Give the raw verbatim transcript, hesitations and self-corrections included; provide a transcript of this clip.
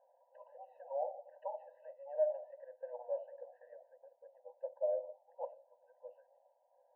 тут внесено, в том числе генеральным секретарем нашей конференции господином Токаевым, множество предложений.